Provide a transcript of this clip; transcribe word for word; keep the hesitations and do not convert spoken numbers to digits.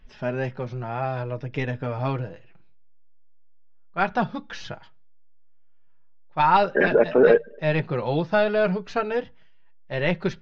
ferði eitthvað svona að láta gera eitthvað við hárið þér. Hvað ertu að hugsa? Hvað, er, er, er einhver óþægilegar hugsanir? Er einhver